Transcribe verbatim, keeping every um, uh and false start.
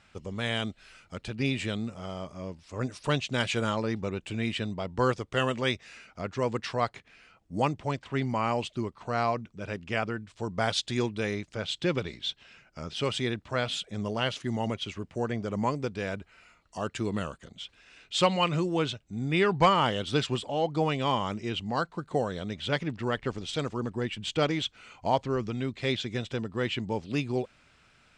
The man, a Tunisian uh, of French nationality, but a Tunisian by birth apparently, uh, drove a truck one point three miles through a crowd that had gathered for Bastille Day festivities. Uh, Associated Press in the last few moments is reporting that among the dead are two Americans. Someone who was nearby as this was all going on is Mark Krikorian, Executive Director for the Center for Immigration Studies, author of the new case against immigration, both legal